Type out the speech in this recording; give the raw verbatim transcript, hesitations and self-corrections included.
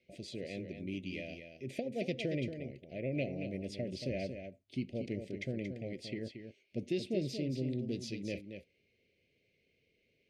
officer and the media. It felt like a turning point. I don't know. I mean, it's hard to say. I keep hoping for turning points here, but this one seemed a little bit significant.